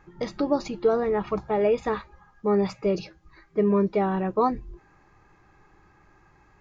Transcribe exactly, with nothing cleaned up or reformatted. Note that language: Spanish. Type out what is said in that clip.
Estuvo situado en la fortaleza-monasterio de Monte Aragón.